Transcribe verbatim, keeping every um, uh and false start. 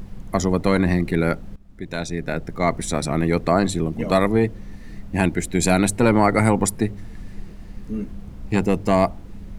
asuva toinen henkilö pitää siitä, että kaapissa olisi aina jotain silloin, kun Joo. tarvii. Ja hän pystyy säännöstelemään aika helposti. Mm. Ja tota,